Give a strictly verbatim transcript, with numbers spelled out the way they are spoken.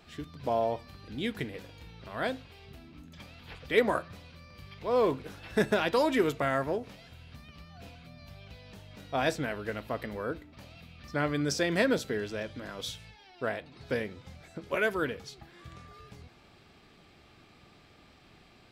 shoot the ball, and you can hit it. Alright? Teamwork! Whoa! I told you it was powerful! Oh, that's never gonna fucking work. It's not even in the same hemisphere as that mouse rat thing. Whatever it is.